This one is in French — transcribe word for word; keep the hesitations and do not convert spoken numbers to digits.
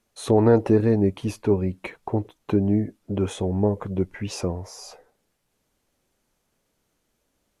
Son intérêt n'est qu'historique, compte tenu de son manque de puissance.